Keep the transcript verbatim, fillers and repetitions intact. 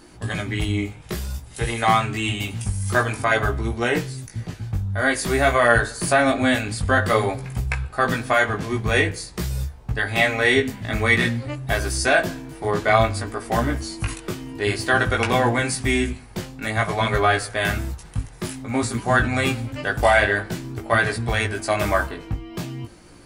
we're going to be fitting on the carbon fiber blue blades. Alright, so we have our Silent Wind Spreco carbon fiber blue blades. They're hand laid and weighted as a set for balance and performance. They start up at a lower wind speed and they have a longer lifespan. But most importantly, they're quieter, the quietest blade that's on the market.